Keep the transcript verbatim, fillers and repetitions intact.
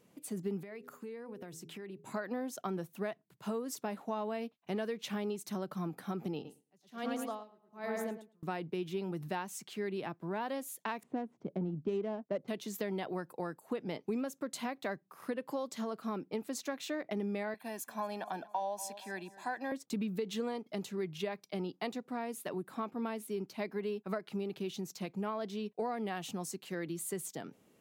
has been very clear with our security partners on the threat posed by Huawei and other Chinese telecom companies. Chinese law requires them to provide Beijing with vast security apparatus, access to any data that touches their network or equipment. We must protect our critical telecom infrastructure, and America is calling on all security partners to be vigilant and to reject any enterprise that would compromise the integrity of our communications technology or our national security system.